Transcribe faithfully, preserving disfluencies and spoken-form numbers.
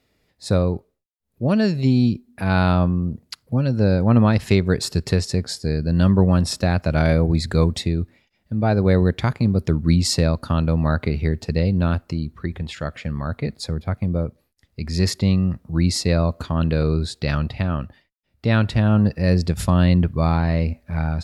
So one of the um, one of the one of my favorite statistics, the the number one stat that I always go to, and by the way, we're talking about the resale condo market here today, not the pre-construction market. So we're talking about existing resale condos downtown. Downtown as defined by uh,